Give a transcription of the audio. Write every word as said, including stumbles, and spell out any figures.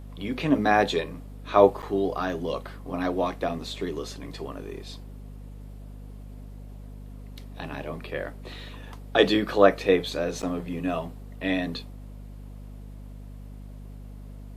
You can imagine how cool I look when I walk down the street listening to one of these. And I don't care. I do collect tapes, as some of you know, and